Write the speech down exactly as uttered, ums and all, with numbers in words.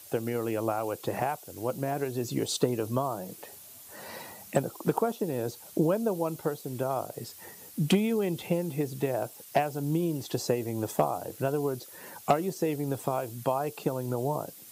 They merely allow it to happen. What matters is your state of mind. And the, the question is, when the one person dies, do you intend his death as a means to saving the five? In other words, are you saving the five by killing the one?